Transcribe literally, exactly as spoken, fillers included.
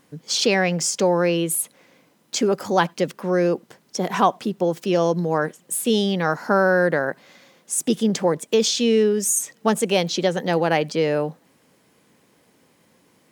sharing stories to a collective group to help people feel more seen or heard or speaking towards issues. Once again, she doesn't know what I do.